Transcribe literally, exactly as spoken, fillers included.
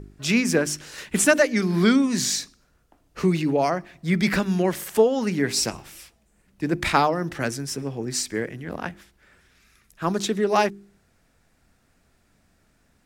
Jesus, it's not that you lose who you are, you become more fully yourself through the power and presence of the Holy Spirit in your life. How much of your life